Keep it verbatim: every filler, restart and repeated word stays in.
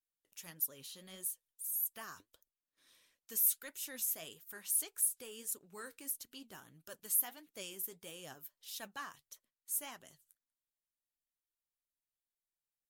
translation is stop. The scriptures say, for six days work is to be done, but the seventh day is a day of Shabbat, Sabbath.